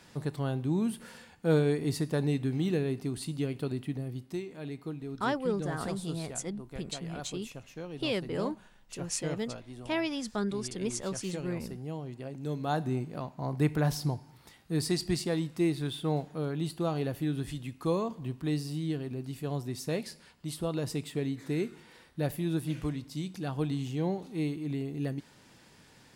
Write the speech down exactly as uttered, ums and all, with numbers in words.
en quatre-vingt-douze. Euh, et cette année deux mille, elle a été aussi directeur d'études invitée à l'école des hautes études en sciences sociales. Donc elle carrière à la fois de chercheur et d'enseignant. To a servant, carry these bundles to Miss Elsie's room. Enseignant, je dirais, nomade et en, en déplacement. Ses spécialités, ce sont euh, l'histoire et la philosophie du corps, du plaisir et de la différence des sexes, l'histoire de la sexualité, la philosophie politique, la religion et, et, les, et la